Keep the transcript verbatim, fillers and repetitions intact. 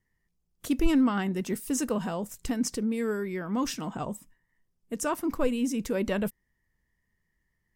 Keeping in mind that your physical health tends to mirror your emotional health, it's often quite easy to identify